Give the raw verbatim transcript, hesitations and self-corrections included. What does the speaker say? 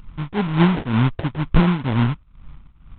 good reason to depend on it.